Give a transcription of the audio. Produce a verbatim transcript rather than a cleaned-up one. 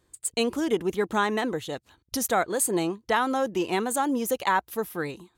included with your Prime membership. To start listening, download the Amazon Music app for free